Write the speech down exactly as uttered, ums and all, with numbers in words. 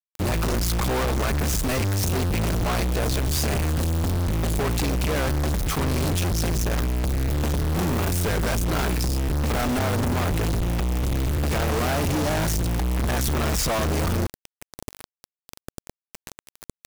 necklace coiled like a snake sleeping in white desert sand. fourteen karat, twenty inches, he said. Hmm, I said, that's nice, but I'm not in the market. Got a lie, he asked. That's when I saw the